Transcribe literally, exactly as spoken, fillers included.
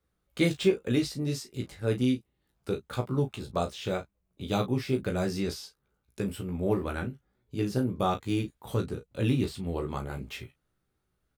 کینٛہہ چھِ علی سٕنٛدِس اتحادی تہٕ کھپلو کِس بادشاہ یاگو شے گلازی یَس تٔمۍ سُنٛد مول ونان، ییٚلہِ زن باقٕی خۅد علی یَس مول مانان چھِ ۔